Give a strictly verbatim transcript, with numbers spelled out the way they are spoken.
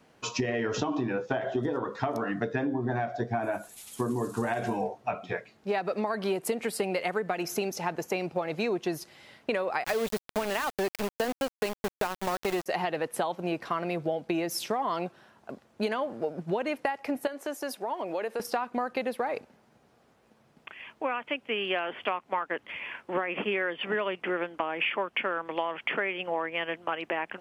J or something to the effect. You'll get a recovery, but then we're going to have to kind of sort of more gradual uptick. Yeah, but Margie, it's interesting that everybody seems to have the same point of view, which is, you know, I, I was just pointing out the consensus thinks the stock market is ahead of itself and the economy won't be as strong. You know, what if that consensus is wrong? What if the stock market is right? Well, I think the uh, stock market right here is really driven by short-term, a lot of trading-oriented money back and